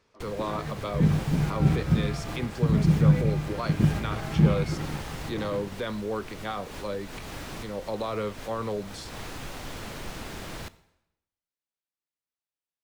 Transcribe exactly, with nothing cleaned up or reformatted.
A lot about how fitness influences their whole life, not just, you know, them working out. Like, you know, a lot of Arnold's